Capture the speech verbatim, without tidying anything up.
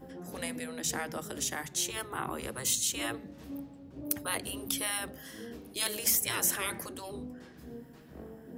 خونه بیرون شهر داخل شهر چیه، معایبش چیه و اینکه یه لیستی از هر کدوم